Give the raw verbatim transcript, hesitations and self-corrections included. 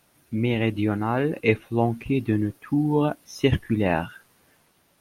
Méridionale est flanquée d'une tour circulaire.